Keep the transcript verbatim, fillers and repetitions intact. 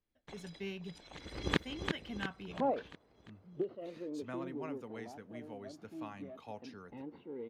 is a big thing that cannot be ignored. Right. So Melanie, one of the ways that we've always defined culture at the,